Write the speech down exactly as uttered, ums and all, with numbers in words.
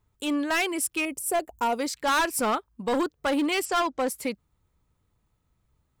inline स्केट्सक आविष्कारसँ बहुत पहिनेसँ उपस्थित